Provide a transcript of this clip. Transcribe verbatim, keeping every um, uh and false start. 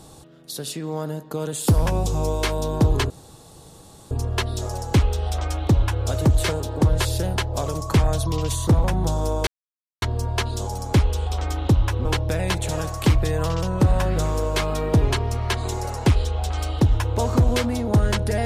So she wanna go to Soho. I just took one sip, all them cars moving slow-mo. No babe, tryna keep it on the low, low. Book her with me one day.